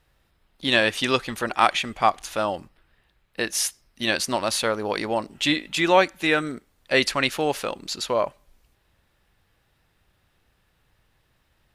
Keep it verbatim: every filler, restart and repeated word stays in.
you know, if you're looking for an action-packed film, it's you know, it's not necessarily what you want. Do you do you like the um A twenty-four films as well?